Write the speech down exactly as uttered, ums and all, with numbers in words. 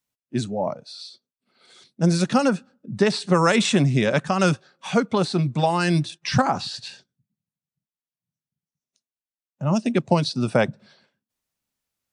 is wise. And there's a kind of desperation here, a kind of hopeless and blind trust. And I think it points to the fact